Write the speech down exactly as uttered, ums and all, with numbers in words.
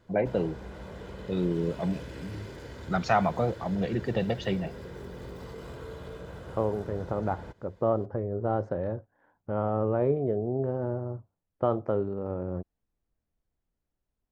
Lấy từ từ ông làm sao mà có ông nghĩ được cái tên Pepsi này? Thường thì người ta đặt cái tên thì người ta sẽ ờ, lấy những ờ, tên từ ờ,